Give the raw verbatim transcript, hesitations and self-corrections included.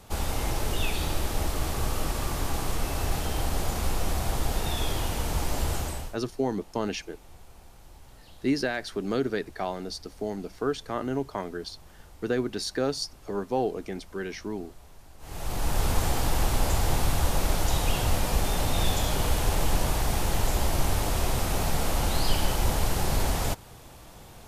as a form of punishment. These acts would motivate the colonists to form the First Continental Congress, where they would discuss a revolt against British rule.